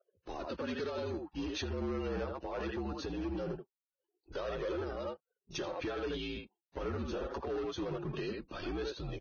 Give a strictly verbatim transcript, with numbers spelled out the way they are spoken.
పాత పరికరాలు ఈ క్షణంలోనైనా పాడైపోవచ్చని విన్నాను. దాని వలన జాప్యాలయ్యి పనులు జరపకపోవచ్చు అనుకుంటే భయం వేస్తుంది.